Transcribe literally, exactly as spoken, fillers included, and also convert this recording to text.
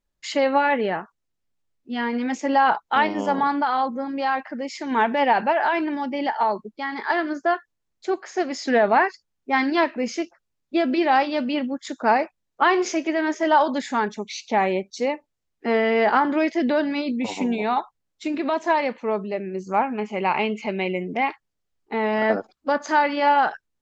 şey var ya. Yani mesela aynı Hmm, zamanda aldığım bir arkadaşım var. Beraber aynı modeli aldık. Yani aramızda çok kısa bir süre var. Yani yaklaşık ya bir ay ya bir buçuk ay. Aynı şekilde mesela o da şu an çok şikayetçi. Ee, Android'e dönmeyi Allah Allah. düşünüyor. Çünkü batarya problemimiz var mesela en temelinde. Ee, Evet. batarya